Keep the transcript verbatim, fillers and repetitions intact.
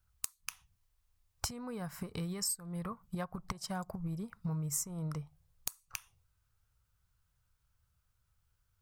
Ttiimu yaffe ey'essomero yakutte kyakubiri mu misinde.